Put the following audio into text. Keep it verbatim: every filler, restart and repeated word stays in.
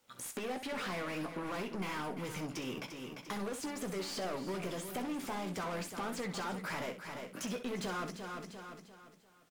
Speed up your hiring right now with Indeed. And listeners of this show will get a seventy-five dollars sponsored job credit to get your job